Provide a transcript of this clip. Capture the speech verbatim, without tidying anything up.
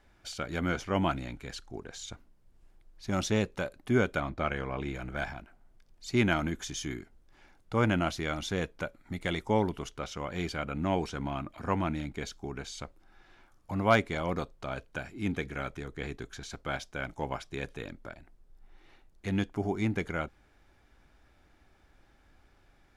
ja myös romanien keskuudessa. Se on se, että työtä on tarjolla liian vähän. Siinä on yksi syy. Toinen asia on se, että mikäli koulutustasoa ei saada nousemaan romanien keskuudessa, on vaikea odottaa, että integraatiokehityksessä päästään kovasti eteenpäin. En nyt puhu integraatiokehityksessä.